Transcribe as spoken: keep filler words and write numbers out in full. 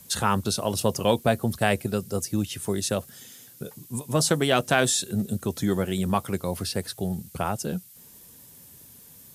schaamtes, alles wat er ook bij komt kijken, dat, dat hield je voor jezelf. Was er bij jou thuis een, een cultuur waarin je makkelijk over seks kon praten?